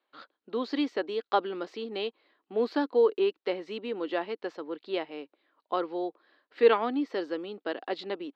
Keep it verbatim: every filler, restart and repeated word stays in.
دوسری صدی قبل مسیح نے موسیٰ کو ایک تہذیبی مجاہد تصور کیا ہے اور وہ فرعونی سرزمین پر اجنبی